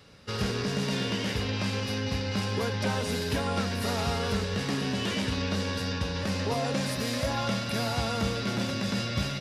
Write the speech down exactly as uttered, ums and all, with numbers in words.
Where does it come from? What is the